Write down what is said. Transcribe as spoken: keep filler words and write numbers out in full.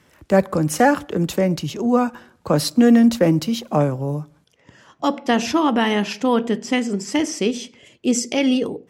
Das Konzert um zwanzig Uhr kostet neunundzwanzig Euro. Ob der Schorbayer Stote sechsundsechzig ist Elli